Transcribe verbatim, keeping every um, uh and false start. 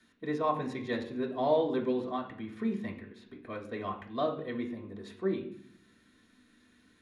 It is often suggested that all liberals ought to be free thinkers because they ought to love everything that is free.